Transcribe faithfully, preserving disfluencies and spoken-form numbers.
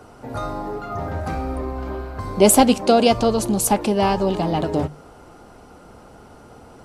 De esa victoria a todos nos ha quedado el galardón.